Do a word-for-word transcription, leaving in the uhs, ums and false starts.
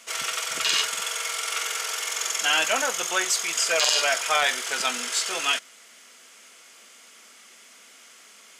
Now I don't have the blade speed set all that high because I'm still not